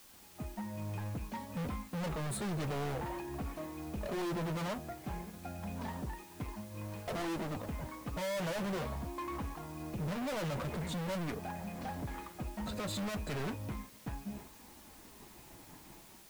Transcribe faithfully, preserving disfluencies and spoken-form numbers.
なんか薄いけど、こういうことかな？こういうことか。ああ、なるほど。バナナの形になるよ。形になってる？